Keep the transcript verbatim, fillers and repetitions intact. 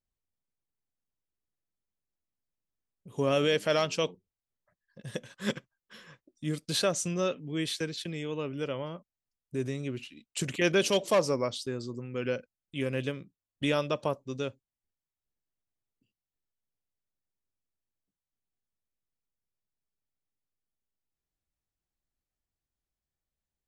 Huawei falan çok yurt dışı aslında bu işler için iyi olabilir ama dediğin gibi Türkiye'de çok fazlalaştı yazılım, böyle yönelim bir anda patladı.